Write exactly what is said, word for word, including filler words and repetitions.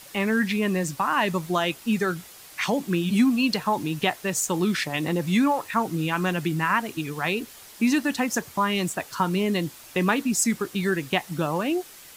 energy and this vibe of like, either help me, you need to help me get this solution. And if you don't help me, I'm going to be mad at you, right? These are the types of clients that come in and they might be super eager to get going,